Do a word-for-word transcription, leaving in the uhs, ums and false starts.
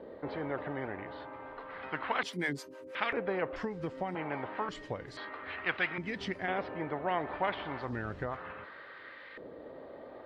in their communities. The question is, how did they approve the funding in the first place? If they can get you asking the wrong questions, America,